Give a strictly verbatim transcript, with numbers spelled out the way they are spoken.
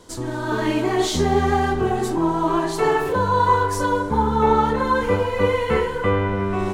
Tiny shepherds watch their flocks upon a hill.